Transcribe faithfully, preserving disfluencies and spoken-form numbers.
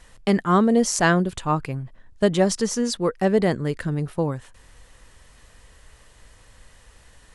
An ominous sound of talking. The justices were evidently coming forth.